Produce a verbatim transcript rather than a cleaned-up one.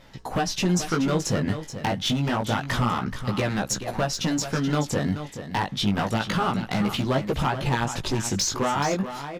Questions for Milton at gmail dot com. Again, that's questions for Milton at gmail dot com. And if you like the podcast, please subscribe,